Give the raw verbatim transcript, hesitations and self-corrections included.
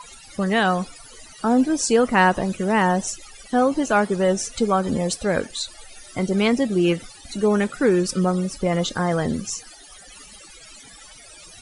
For now, armed with steel cap and cuirass, held his arquebus to Laudonniere's throat, and demanded leave to go on a cruise among the Spanish islands.